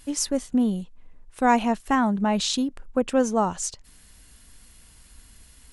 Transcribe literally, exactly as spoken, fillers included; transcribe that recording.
Peace with me, for I have found my sheep which was lost.